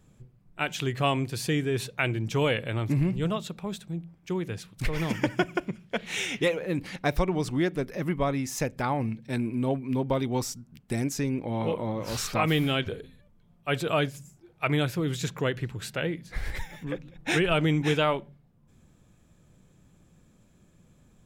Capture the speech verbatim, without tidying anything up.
actually come to see this and enjoy it. And I'm thinking, mm-hmm. you're not supposed to enjoy this. What's going on? Yeah, and I thought it was weird that everybody sat down and no nobody was dancing or, well, or, or stuff. I mean, I, I, I, I mean, I thought it was just great people stayed. I mean, without...